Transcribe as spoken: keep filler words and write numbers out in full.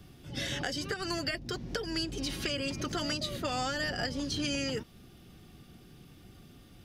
A gente tava num lugar totalmente diferente, totalmente fora. A gente...